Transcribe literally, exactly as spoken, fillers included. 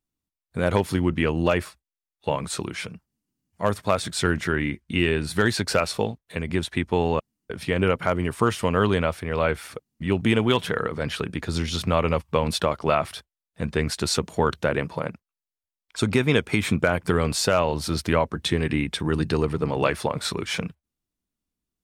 And that hopefully would be a lifelong solution. Arthroplastic surgery is very successful, and it gives people, if you ended up having your first one early enough in your life, you'll be in a wheelchair eventually because there's just not enough bone stock left and things to support that implant. So giving a patient back their own cells is the opportunity to really deliver them a lifelong solution.